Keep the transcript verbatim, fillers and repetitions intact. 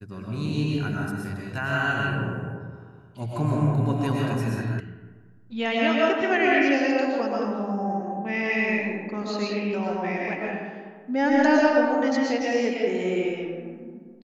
de dormir, al despertar, o, o cómo, cómo tengo que hacer acá. Ya, yo, yo primero inicié esto cuando me he conseguido, me, bueno, me han dado como una especie de